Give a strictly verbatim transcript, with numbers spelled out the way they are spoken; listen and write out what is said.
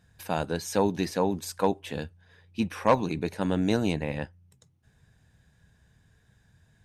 If my father sold this old sculpture, he'd probably become a millionaire.